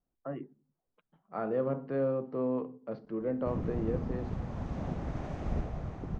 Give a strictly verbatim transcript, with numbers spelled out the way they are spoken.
भाई आलिया भट्ट तो student of the year से